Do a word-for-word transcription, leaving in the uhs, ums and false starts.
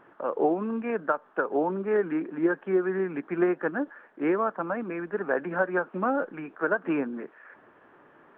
ඔවුන්ගේ දත්ත ඔවුන්ගේ ලියකියවිලි ලිපි ලේඛන ඒවා තමයි මේ විදිහට වැඩි හරියක්ම ලීක් වෙලා තියෙන්නේ.